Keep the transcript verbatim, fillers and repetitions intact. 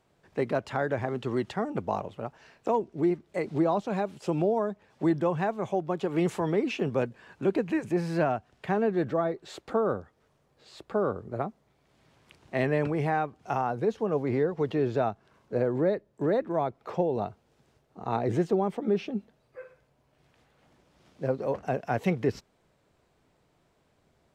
They got tired of having to return the bottles. So we we also have some more. We don't have a whole bunch of information, but look at this. This is a Canada Dry Spur, Spur, ¿verdad? And then we have uh, this one over here, which is uh, the Red Red Rock Cola. Uh, is this the one from Mission? Uh, I, I think this.